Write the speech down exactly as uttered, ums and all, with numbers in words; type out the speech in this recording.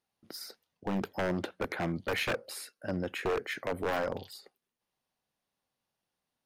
went on to become bishops in the Church of Wales.